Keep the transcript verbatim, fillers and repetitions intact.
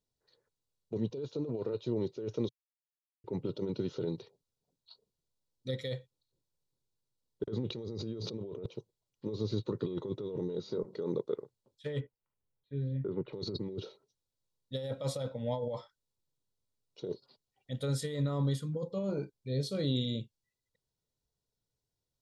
Vomitar estando borracho y vomitar estando completamente diferente. ¿De qué? Es mucho más sencillo estando borracho. No sé si es porque el alcohol te adormece o qué onda, pero Sí, sí, sí. es mucho más smooth. Ya, ya pasa como agua. Sí. Entonces, sí, no, me hizo un voto de, de eso y